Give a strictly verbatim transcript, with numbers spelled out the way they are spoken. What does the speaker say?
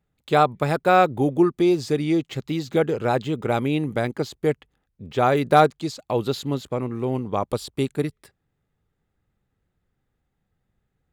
کیٛاہ بہٕ ہٮ۪کا گوٗگٕل پے ذٔریعہٕ چٔھتیٖس گَڑھ راجیہ گرٛامیٖن بیٚنٛکس پٮ۪ٹھ جایداد کِس عوضس منٛز پنُن لون واپس پے کٔرِتھ؟